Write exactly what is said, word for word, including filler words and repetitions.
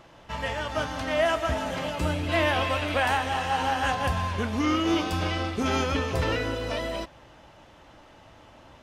Never, never, never, never cry. Ooh, ooh.